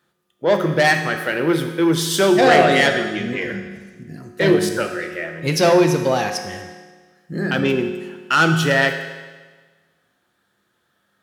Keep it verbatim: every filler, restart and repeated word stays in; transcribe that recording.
Welcome back, my friend. It was it was so great yeah. having you here. No, it was you. so great having you. It's always a blast, man. Yeah. I mean, I'm Jack.